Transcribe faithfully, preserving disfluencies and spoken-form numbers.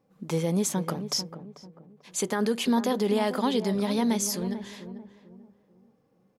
des années cinquante. C'est un documentaire de Léa Grange et de Myriam Hassoun.